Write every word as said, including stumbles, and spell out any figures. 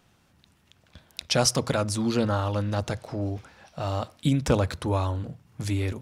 častokrát zúžená len na takú uh, intelektuálnu vieru.